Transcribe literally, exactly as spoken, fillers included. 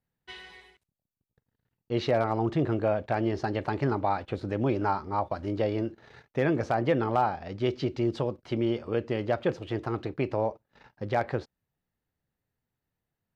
一些人龙城坑个当年三节当看了吧，就是在每那俺华人家人，但那个三节人啦，也几天做提米为的yapje重新当这边头，加克。